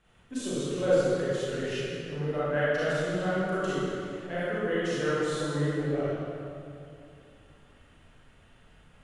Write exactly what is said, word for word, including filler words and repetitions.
This was a pleasant expedition, and we got back just in time for tea, after which there was some reading done.